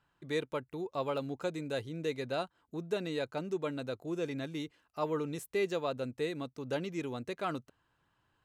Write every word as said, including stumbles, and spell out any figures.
ಬೇರ್ಪಟ್ಟು ಅವಳ ಮುಖದಿಂದ ಹಿಂದೆಗೆದ ಉದ್ದನೆಯ ಕಂದು ಬಣ್ಣದ ಕೂದಲಿನಲ್ಲಿ ಅವಳು ನಿಸ್ತೇಜವಾದಂತೆ ಮತ್ತು ದಣಿದಿರುವಂತೆ ಕಾಣುತ್ತ